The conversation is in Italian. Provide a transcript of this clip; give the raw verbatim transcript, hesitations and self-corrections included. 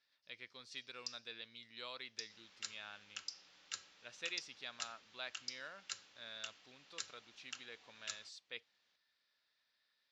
e che considero una delle migliori degli ultimi anni. La serie si chiama Black Mirror, eh, appunto, traducibile come specchio.